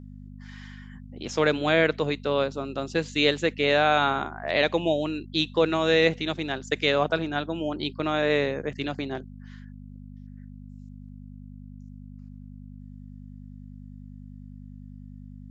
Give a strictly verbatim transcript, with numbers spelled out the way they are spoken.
y sobre muertos y todo eso. Entonces, sí, él se queda, era como un ícono de Destino Final, se quedó hasta el final como un ícono de Destino Final.